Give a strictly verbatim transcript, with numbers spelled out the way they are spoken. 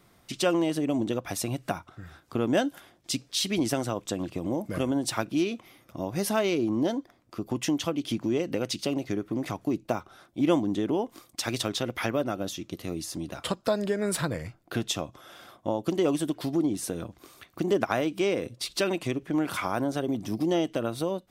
직장 내에서 이런 문제가 발생했다. 음. 그러면 직 십 인 이상 사업장일 경우 네. 그러면 자기 회사에 있는 그 고충 처리 기구에 내가 직장 내 괴롭힘을 겪고 있다. 이런 문제로 자기 절차를 밟아 나갈 수 있게 되어 있습니다. 첫 단계는 사내. 그렇죠. 어 근데 여기서도 구분이 있어요. 근데 나에게 직장 내 괴롭힘을 가하는 사람이 누구냐에 따라서